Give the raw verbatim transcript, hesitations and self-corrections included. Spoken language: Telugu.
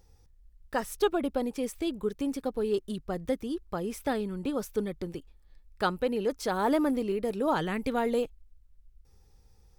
కష్టపడి పనిచేస్తే గుర్తించకపోయే ఈ పద్ధతి పైస్థాయి నుండి వస్తున్నట్టుంది. కంపెనీలో చాలా మంది లీడర్లు అలాంటివాళ్ళే.